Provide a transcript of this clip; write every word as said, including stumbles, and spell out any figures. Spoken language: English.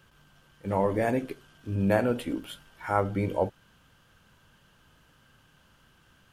Inorganic nanotubes have been observed